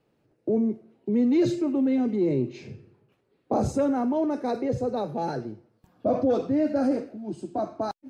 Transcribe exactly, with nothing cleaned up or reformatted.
o ministro do Meio Ambiente passando a mão na cabeça da Vale para poder dar recurso para